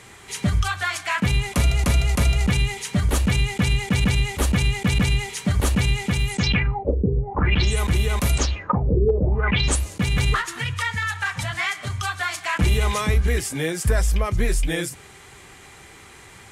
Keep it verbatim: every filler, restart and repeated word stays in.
My business, that's my business.